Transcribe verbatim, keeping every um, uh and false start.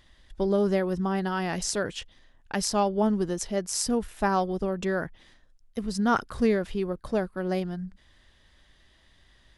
Below there with mine eye I searched. I saw one with his head so foul with ordure, it was not clear if he were clerk or layman.